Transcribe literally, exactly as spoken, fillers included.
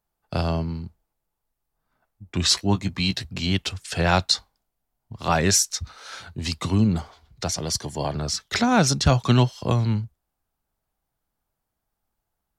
ähm, durchs Ruhrgebiet geht, fährt, reist, wie grün das alles geworden ist. Klar, es sind ja auch genug ähm,